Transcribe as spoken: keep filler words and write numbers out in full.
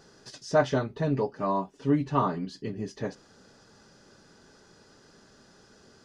Sachin Tendulkar three times in his Test.